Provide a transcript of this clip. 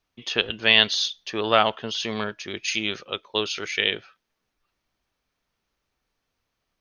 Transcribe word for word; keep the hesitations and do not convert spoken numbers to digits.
to advance to allow consumer to achieve a closer shave.